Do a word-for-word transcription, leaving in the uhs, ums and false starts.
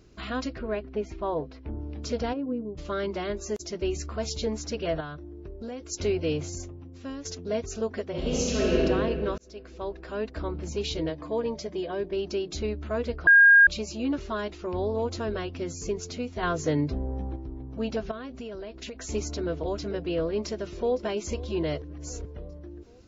How to correct this fault? Today we will find answers to these questions together. Let's do this. First, let's look at the history of diagnostic fault code composition according to the O B D two protocol, which is unified for all automakers since two thousand. We divide the electric system of automobile into the four basic units: